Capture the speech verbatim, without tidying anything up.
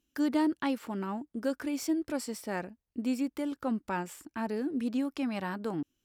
गोदान आइफ'नाव गोख्रैसिन processor, digital compass आरो भिडिअ' केमेरा दं।